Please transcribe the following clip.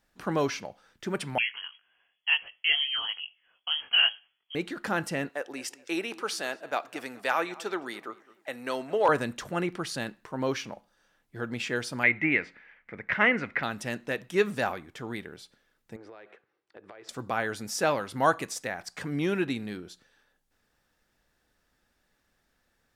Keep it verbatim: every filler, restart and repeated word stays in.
promotional, too much marketing. Make your content at least eighty percent about giving value to the reader and no more than twenty percent promotional. You heard me share some ideas for the kinds of content that give value to readers. Things like advice for buyers and sellers, market stats, community news.